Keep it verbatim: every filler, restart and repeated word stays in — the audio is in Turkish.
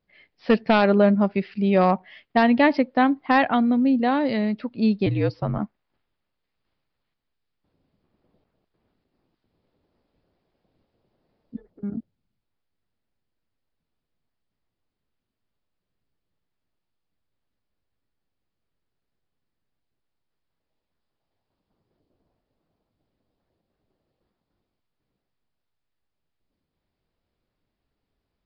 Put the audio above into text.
Sırt ağrıların hafifliyor. Yani gerçekten her anlamıyla e, çok iyi geliyor sana. Hı.